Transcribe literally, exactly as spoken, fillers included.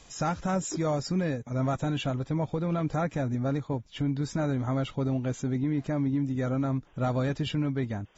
سخت هست یا آسونه آدم وطنش؟ البته ما خودمونم ترک کردیم، ولی خب چون دوست نداریم همش خودمون قصه بگیم، یکم میگیم دیگران هم روایتشون رو بگن.